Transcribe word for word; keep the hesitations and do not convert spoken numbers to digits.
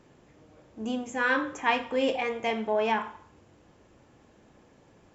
Dim Sum Chai Kuih and tempoyak